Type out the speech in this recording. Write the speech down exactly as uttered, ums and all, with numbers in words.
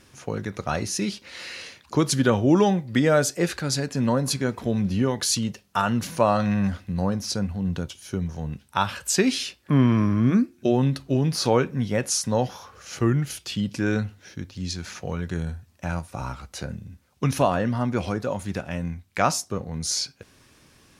Folge dreißig. Kurze Wiederholung, B A S F-Kassette neunziger Chromdioxid Anfang neunzehnhundertfünfundachtzig. Mhm. Und uns sollten jetzt noch fünf Titel für diese Folge erwarten. Und vor allem haben wir heute auch wieder einen Gast bei uns.